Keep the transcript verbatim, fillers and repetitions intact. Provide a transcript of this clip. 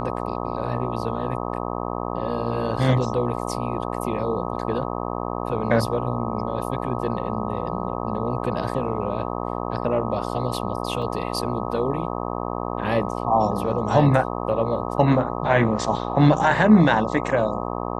عندك الاهلي والزمالك آه، مم. خدوا الدوري كتير كتير قوي قبل كده. حلو. فبالنسبه لهم فكره ان ان ان إن ممكن اخر اخر اربع خمس ماتشات يحسموا الدوري، عادي بالنسبه اه لهم، هم عادي طالما. هم ايوه صح، هم اهم على فكره